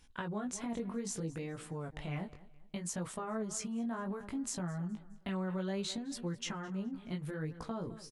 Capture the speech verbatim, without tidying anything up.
I once had a grizzly bear for a pet, and so far as he and I were concerned, our relations were charming and very close.